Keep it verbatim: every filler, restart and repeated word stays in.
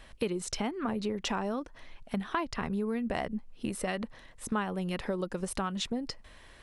"It is ten, my dear child, and high time you were in bed," he said, smiling at her look of astonishment.